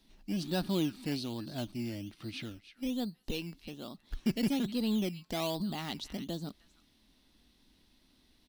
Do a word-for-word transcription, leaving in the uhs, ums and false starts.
It's definitely fizzled at the end, for sure. It is a big fizzle. It's like getting the dull match that doesn't...